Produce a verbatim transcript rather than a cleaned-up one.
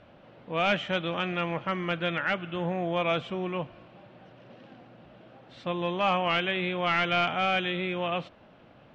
وأشهد أن محمدًا عبده ورسوله صلى الله عليه وعلى آله وأصحابه